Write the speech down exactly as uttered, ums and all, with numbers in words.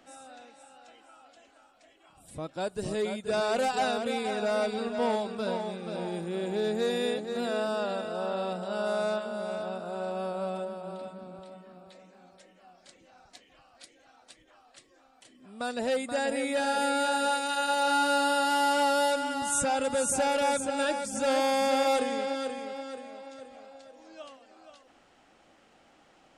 فقد هيدر أمير المؤمنين من هيدريان سر بسرم نگذاری